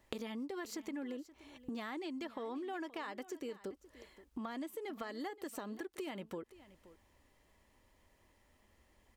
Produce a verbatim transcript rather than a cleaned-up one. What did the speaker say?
രണ്ടു വർഷത്തിനുള്ളിൽ ഞാൻ എന്റെ ഹോം ലോണൊക്കെ അടച്ചു തീർത്തു. മനസ്സിന് വല്ലാത്ത സംതൃപ്തിയാണിപ്പോൾ.